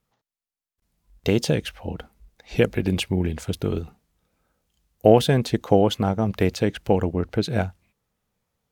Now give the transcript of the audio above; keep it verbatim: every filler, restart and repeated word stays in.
Dataeksport. Her blev det en smule indforstået. Årsagen til, at Kåre snakker om dataeksport og WordPress er,